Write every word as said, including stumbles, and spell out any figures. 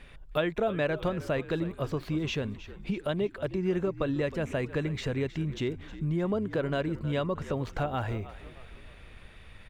Ultra marathon cycling association ही अनेक अतिदीर्घ पल्ल्याच्या cycling शर्यतींचे नियमन करणारी नियामक संस्था आहे.